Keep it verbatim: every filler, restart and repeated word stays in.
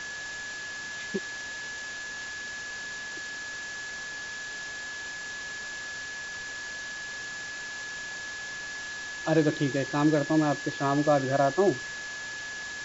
अरे तो ठीक है, एक काम करता हूँ मैं आपके शाम को आज घर आता हूँ।